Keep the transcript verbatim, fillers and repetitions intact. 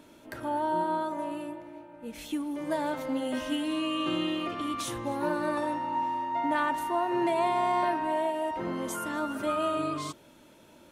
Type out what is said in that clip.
Calling, if you love me, heed each one, not for merit or salvation.